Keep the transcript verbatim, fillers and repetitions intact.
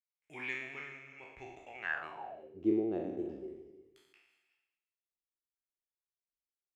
Olemo ma pok ong'aw. Gima ong'adi dhi nade?